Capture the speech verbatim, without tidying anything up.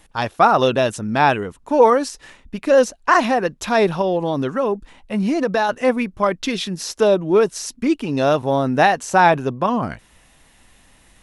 I followed as a matter of course, because I had a tight hold on the rope and hit about every partition stud worth speaking of on that side of the barn.